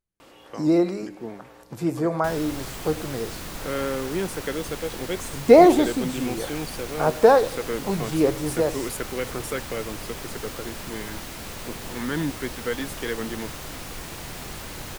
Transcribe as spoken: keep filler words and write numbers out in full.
E ele viveu mais oito meses. Euh, oui, un sac à dos, ça passe. En fait, desde esse dia até o dia dezessete. Ça pourrait être un sac, par exemple, sauf que c'est pas pratique, mais même une petite valise qui a les bonnes dimensions.